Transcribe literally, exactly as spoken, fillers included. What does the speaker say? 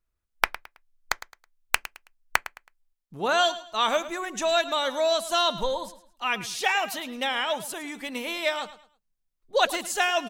Well, I hope you enjoyed my raw samples. I'm shouting now so you can hear what it sounds